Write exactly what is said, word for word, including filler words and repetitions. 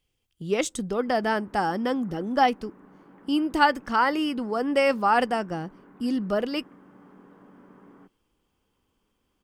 ಎಷ್ಟ್ ದೊಡ್ಡ್ ಅದ ಅಂತ ನಂಗ್ ದಂಗಾಯ್ತು. ಇಂಥಾದ್ ಖಾಲಿ ಇದ್ ಒಂದೇ ವಾರ್‌ದಾಗ ಇಲ್ಲ್ ಬರ್ಲಿಕ್